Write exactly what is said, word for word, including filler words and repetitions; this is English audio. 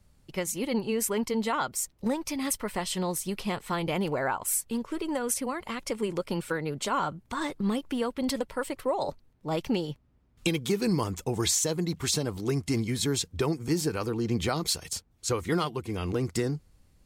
Because you didn't use LinkedIn Jobs. LinkedIn has professionals you can't find anywhere else, including those who aren't actively looking for a new job, but might be open to the perfect role, like me. In a given month, over seventy percent of LinkedIn users don't visit other leading job sites. So if you're not looking on LinkedIn,